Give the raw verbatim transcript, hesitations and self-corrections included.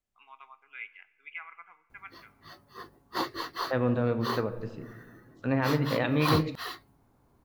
মতামত হলো এইটা। তুমি কি আমার কথা বুঝতে পারছো? হ্যাঁ বন্ধু, আমি বুঝতে পারতেছি। মানে আমি আমি